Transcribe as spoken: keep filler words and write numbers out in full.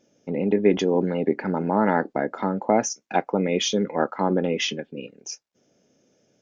An individual may become a monarch by conquest, acclamation, or a combination of means.